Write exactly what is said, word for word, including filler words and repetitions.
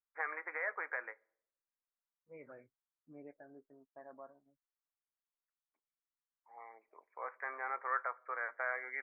Family से गया कोई पहले? नहीं भाई, मेरे फैमिली से पहला बार है। हाँ तो फर्स्ट टाइम जाना थोड़ा टफ तो रहता है, क्योंकि